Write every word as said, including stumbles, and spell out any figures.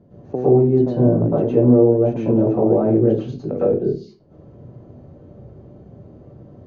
four-year term by general election of Hawaii registered voters.